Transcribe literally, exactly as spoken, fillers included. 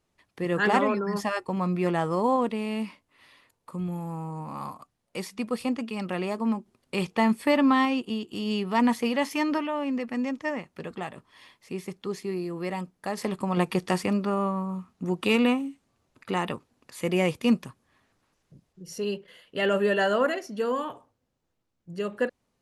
Pero Ah, claro, no, yo no. pensaba como en violadores, como ese tipo de gente que en realidad como está enferma y, y- y van a seguir haciéndolo independiente de. Pero claro, si dices tú, si hubieran cárceles como las que está haciendo Bukele, claro, sería distinto. Sí, y a los violadores, yo, yo creo.